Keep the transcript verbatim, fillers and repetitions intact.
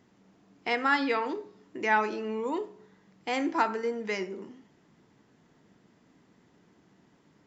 Emma Yong Liao Yingru N Palanivelu